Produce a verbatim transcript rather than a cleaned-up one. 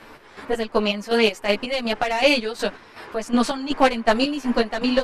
desde el comienzo de esta epidemia. Para ellos, pues no son ni cuarenta mil ni cincuenta mil